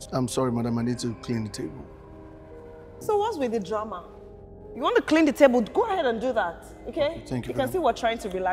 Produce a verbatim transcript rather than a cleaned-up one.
I'm sorry, madam. I need to clean the table. So what's with the drama? You want to clean the table? Go ahead and do that, okay? Thank you. You can see we're trying to relax.